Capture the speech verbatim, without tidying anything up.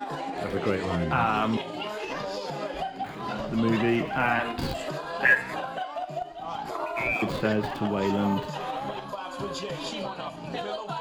Have a great line. Um, the movie, and it says to Wayland,